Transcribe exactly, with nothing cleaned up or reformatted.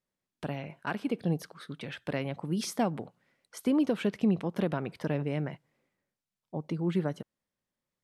pre architektonickú súťaž, pre nejakú výstavbu, s týmito všetkými potrebami, ktoré vieme od tých užívateľov.